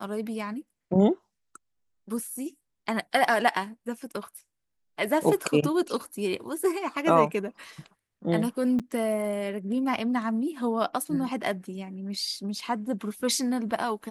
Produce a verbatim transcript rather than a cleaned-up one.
قرايبي يعني. مم. بصي، انا لا لا زفة اختي، زفة اوكي. خطوبة اختي، بصي هي حاجة زي اه. كده. انا مم. كنت آه، راكبين مع ابن عمي، هو اصلا واحد قدي يعني، مش مش حد بروفيشنال بقى